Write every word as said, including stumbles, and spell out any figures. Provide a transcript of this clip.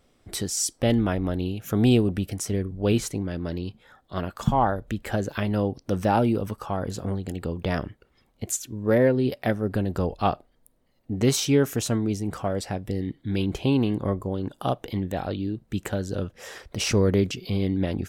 to spend my money. For me, it would be considered wasting my money on a car because I know the value of a car is only going to go down. It's rarely ever going to go up. This year, for some reason, cars have been maintaining or going up in value because of the shortage in manu-